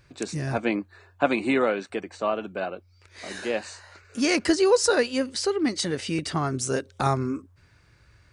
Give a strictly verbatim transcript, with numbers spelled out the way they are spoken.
Just yeah. having having heroes get excited about it, I guess. Yeah, because you also, you've sort of mentioned a few times that um,